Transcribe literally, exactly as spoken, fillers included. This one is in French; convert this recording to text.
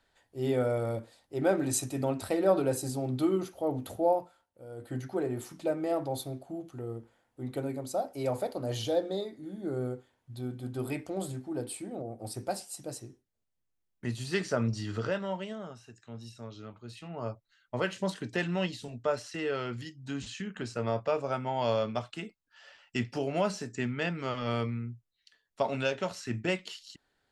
Et, euh, et même, les- c'était dans le trailer de la saison deux je crois, ou trois euh, que du coup, elle allait foutre la merde dans son couple, euh, ou une connerie comme ça. Et en fait, on n'a jamais eu euh, de, de- de réponse du coup là-dessus. On ne sait pas ce qui s'est passé. Mais tu sais que ça me dit vraiment rien, cette Candice, hein. J'ai l'impression. euh, En fait, je pense que tellement ils sont passés euh, vite dessus que ça m'a pas vraiment euh, marqué. Et pour moi, c'était même. euh, Enfin, on est d'accord, c'est Beck